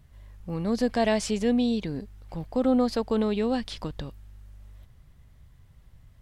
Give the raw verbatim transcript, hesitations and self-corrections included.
おのずから沈み入る心の底の弱きこと。